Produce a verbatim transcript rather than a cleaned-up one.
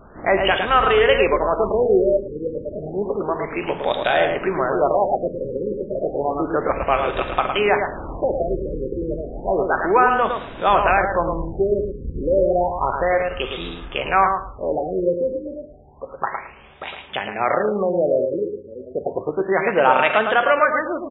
E il non ride che come sempre io ma mi primo posta eh prima la roba che con otra parte otra partida está jugando vamos a ver con qué logra hacer que sí que no ya no ritmo que porque vosotros estoy haciendo la recontra promoción